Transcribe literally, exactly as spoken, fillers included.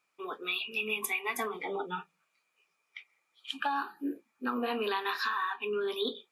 หมดไหมไม่แน่ใจน่าจะเหมือนกันหมดเนาะก็น้องแบมอีกแล้วนะคะเป็นเวอร์นี้